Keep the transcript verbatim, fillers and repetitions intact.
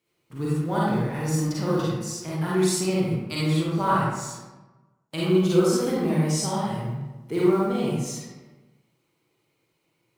with wonder at his intelligence and understanding and his replies. And when Joseph and Mary saw him, they were amazed.